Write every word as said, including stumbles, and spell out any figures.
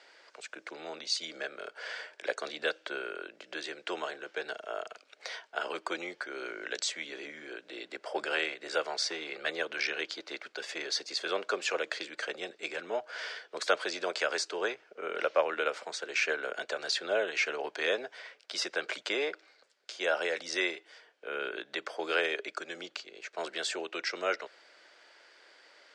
Je pense que tout le monde ici, même la candidate du deuxième tour, Marine Le Pen, a, a reconnu que là-dessus, il y avait eu des, des progrès, des avancées, et une manière de gérer qui était tout à fait satisfaisante, comme sur la crise ukrainienne également. Donc c'est un président qui a restauré euh, la parole de la France à l'échelle internationale, à l'échelle européenne, qui s'est impliqué, qui a réalisé euh, des progrès économiques, et je pense bien sûr au taux de chômage. Donc